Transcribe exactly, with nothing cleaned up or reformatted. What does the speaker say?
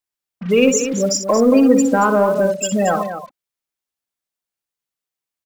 This was only the start of the trail.